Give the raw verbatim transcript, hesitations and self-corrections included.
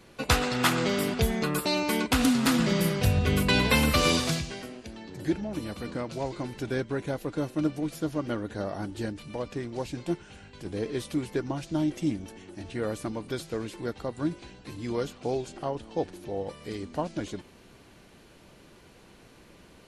Good morning, Africa. Welcome to Daybreak Africa from the Voice of America. I'm James Botte in Washington. Today is Tuesday, March nineteenth, and here are some of the stories we are covering. The U S holds out hope for a partnership